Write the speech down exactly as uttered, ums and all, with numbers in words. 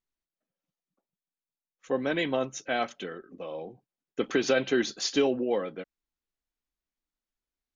For many months after, though, the presenters still wore their